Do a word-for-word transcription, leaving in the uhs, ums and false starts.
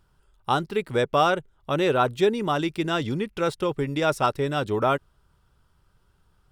આંતરિક વેપાર અને રાજ્યની માલિકીના યુનિટ ટ્રસ્ટ ઓફ ઇન્ડિયા સાથેના જોડાણ